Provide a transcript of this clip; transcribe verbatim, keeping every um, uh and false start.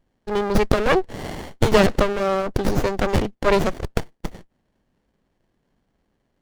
mismos se toman y ya se toma pues sesenta mil por esa foto.